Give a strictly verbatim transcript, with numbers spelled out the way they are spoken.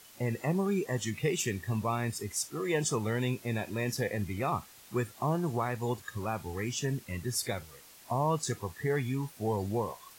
And Emory Education combines experiential learning in Atlanta and beyond with unrivaled collaboration and discovery, all to prepare you for a world